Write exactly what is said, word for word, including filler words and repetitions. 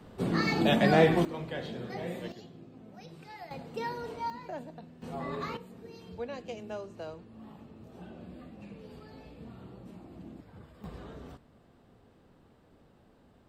And I put on cashier, okay? Thank you. We got a donut, ice cream. We're not getting those though.